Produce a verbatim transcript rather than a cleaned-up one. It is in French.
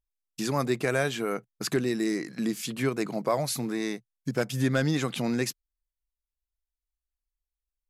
ils ont un décalage, euh, parce que les, les, les figures des grands-parents sont des, des papis, des mamies, les gens qui ont de l'expérience.